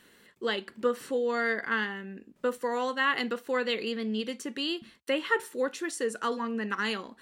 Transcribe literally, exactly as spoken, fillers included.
like before um before all that, and before there even needed to be, they had fortresses along the Nile